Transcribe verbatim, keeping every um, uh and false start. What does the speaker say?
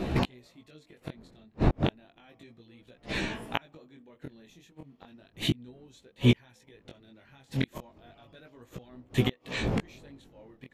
the case. He does get things done, and uh, I do believe that I've got a good working relationship with him, and uh, he knows that he has to get it done, and there has to be for, uh, a bit of a reform to get push things forward.